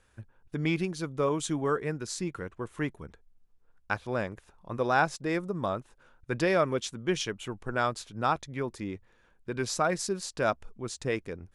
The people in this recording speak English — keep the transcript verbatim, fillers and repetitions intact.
The meetings of those who were in the secret were frequent. At length, on the last day of the month, the day on which the bishops were pronounced not guilty, the decisive step was taken,